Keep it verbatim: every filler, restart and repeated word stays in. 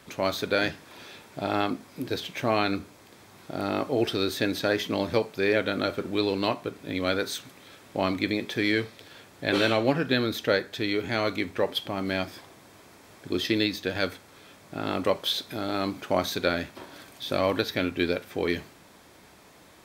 twice a day, um, just to try and uh, alter the sensation or help there. I don't know if it will or not, but anyway, that's why I'm giving it to you. And then I want to demonstrate to you how I give drops by mouth, because she needs to have uh, drops um, twice a day. So I'm just going to do that for you.